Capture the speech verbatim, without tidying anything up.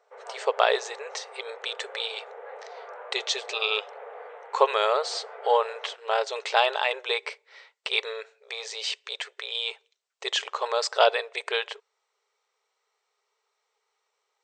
die vorbei sind im B zwei B Digital Commerce und mal so einen kleinen Einblick geben, wie sich B zwei B Digital Commerce gerade entwickelt.